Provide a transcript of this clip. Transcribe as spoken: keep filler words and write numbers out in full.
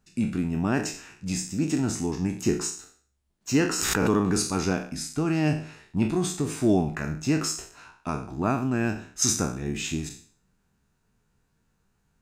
и принимать действительно сложный текст. Текст, в котором госпожа История не просто фон, контекст, а главная составляющая